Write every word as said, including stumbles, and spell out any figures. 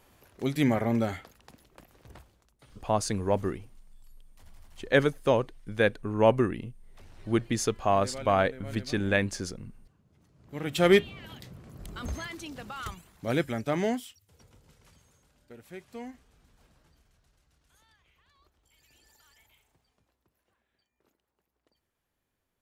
Última ronda. Passing robbery. Did you ever thought that robbery would be surpassed vale, vale, by vale, vigilantism? Corre, Chavit. I'm planting the bomb. Vale, plantamos. Perfecto.